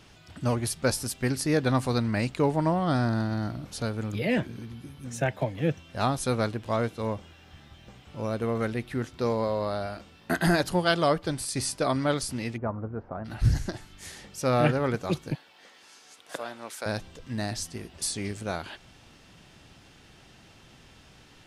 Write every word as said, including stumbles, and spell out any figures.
Norges beste spillside. Den har fått en makeover nå. Uh, så jeg vil... Yeah, det ser konge ut. Ja, ser veldig bra ut, og, og det var veldig kult, og uh, jeg tror jeg la ut den siste anmeldelsen i det gamle designet. Så det var litt artig. Final Fight Nasty syv der.